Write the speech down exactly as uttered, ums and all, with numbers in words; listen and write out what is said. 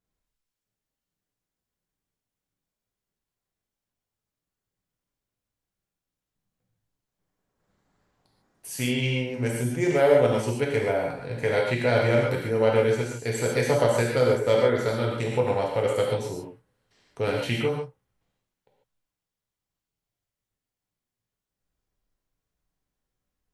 Sí, me sentí raro cuando supe que la, que la chica había repetido varias veces esa, esa faceta de estar regresando el tiempo nomás para estar con su, con el chico.